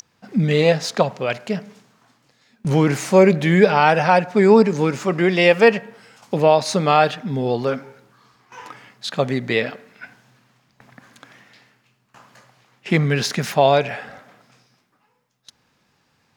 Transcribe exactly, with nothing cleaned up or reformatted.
med skaperverket. Hvorfor du er her på jord, hvorfor du lever, og hva som er målet, skal vi be. Himmelske Far,